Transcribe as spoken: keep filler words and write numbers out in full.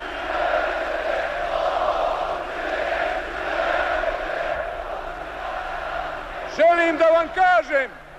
Želim da vam kažem